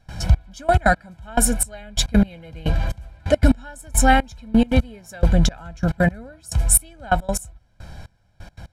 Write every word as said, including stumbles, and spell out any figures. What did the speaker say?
Join our Composites Lounge community. The Composites Lounge community is open to entrepreneurs, C-levels,